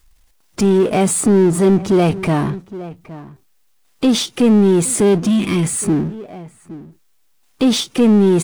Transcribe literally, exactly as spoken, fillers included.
Die Essen sind lecker. Ich genieße die Essen. Ich genieße